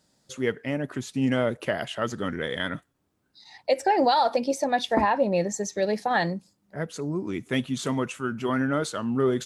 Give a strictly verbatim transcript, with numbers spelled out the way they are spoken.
We have Anna Christina Cash. How's it going today, Anna? It's going well. Thank you so much for having me. This is really fun. Absolutely. Thank you so much for joining us. I'm really excited.